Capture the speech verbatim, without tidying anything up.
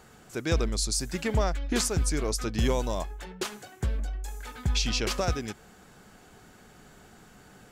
stebėdami susitikimą iš San Siro stadiono. Šį šeštadienį